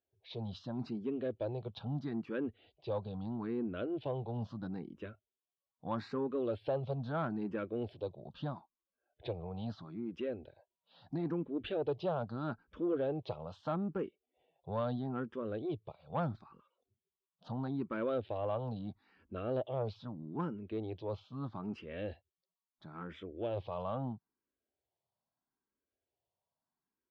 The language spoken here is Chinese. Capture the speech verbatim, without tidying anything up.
是你想起应该把那个承建权交给名为南方公司的那一家。我收购了三分之二那家公司的股票，正如你所预见的，那种股票的价格突然涨了三倍，我因而赚了一百万法郎。从那一百万法郎里拿了二十五万给你做私房钱，这二十五万法郎